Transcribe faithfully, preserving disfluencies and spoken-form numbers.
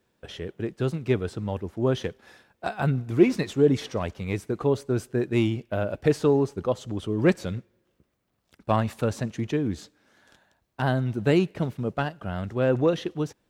worship, but it doesn't give us a model for worship. Uh, and the reason it's really striking is that, of course, there's the, the uh, epistles, the Gospels were written by first century Jews. And they come from a background where worship was